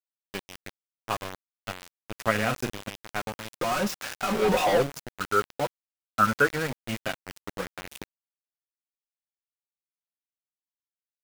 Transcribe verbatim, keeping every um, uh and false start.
um, the tryouts that you have on these guys, um, all the holds in the reserve spot. Um, I don't think he's that.